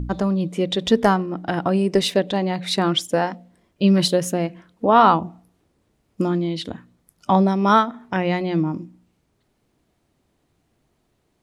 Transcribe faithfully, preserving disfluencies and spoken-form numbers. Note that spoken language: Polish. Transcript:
Nicję, czy czytam o jej doświadczeniach w książce i myślę sobie, wow, no nieźle. Ona ma, a ja nie mam.